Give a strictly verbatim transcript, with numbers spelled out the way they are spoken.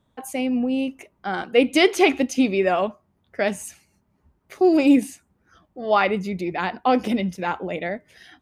that same week. Um, they did take the T V, though. Chris, please, why did you do that? I'll get into that later.